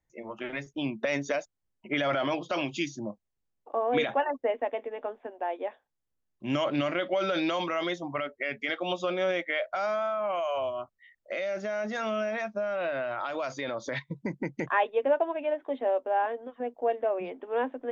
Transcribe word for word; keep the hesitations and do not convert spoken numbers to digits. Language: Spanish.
emociones intensas, y la verdad me gusta muchísimo. Oh, Mira, ¿y cuál es esa que tiene con Zendaya? No, no recuerdo el nombre ahora mismo, pero que tiene como un sonido de que, oh, ella ya no debería estar, algo así, no sé. Ay, yo creo como que yo lo he escuchado, pero no recuerdo bien. Tú me vas a tener